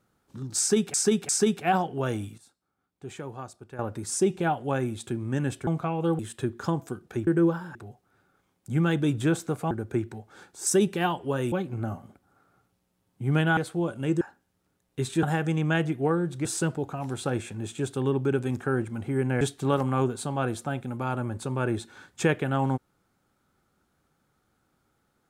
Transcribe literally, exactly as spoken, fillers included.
Seek, seek, seek out ways to show hospitality. Seek out ways to minister. Don't call their ways to comfort people. Do I? You may be just the father to people. Seek out ways waiting on. You may not, guess what? Neither. It's just not have any magic words. Just simple conversation. It's just a little bit of encouragement here and there, just to let them know that somebody's thinking about them and somebody's checking on them.